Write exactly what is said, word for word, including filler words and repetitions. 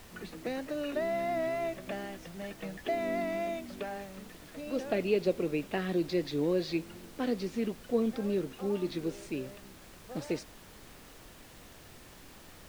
Gostaria de aproveitar o dia de hoje para dizer o quanto me orgulho de você. Não sei se